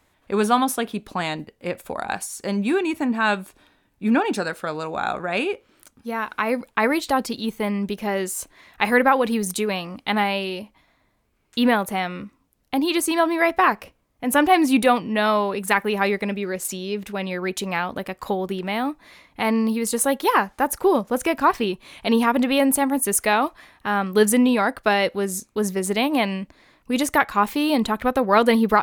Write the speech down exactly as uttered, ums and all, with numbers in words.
It was almost like he planned it for us. And you and Ethan have, you've known each other for a little while, right? Yeah, I I reached out to Ethan because I heard about what he was doing, and I emailed him, and he just emailed me right back. And sometimes you don't know exactly how you're going to be received when you're reaching out, like a cold email. And he was just like, yeah, that's cool. Let's get coffee. And he happened to be in San Francisco, um, lives in New York, but was was visiting. And we just got coffee and talked about the world. And he brought